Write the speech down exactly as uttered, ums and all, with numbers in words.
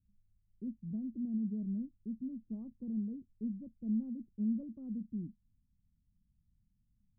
ਇਸ bank manager ਨੇ ਇਸ ਨੂੰ ਸਾਫ਼ ਕਰਨ ਲਈ ਉਸਦੇ ਕੰਨਾਂ ਵਿੱਚ ਉਂਗਲ ਪਾ ਦਿੱਤੀ।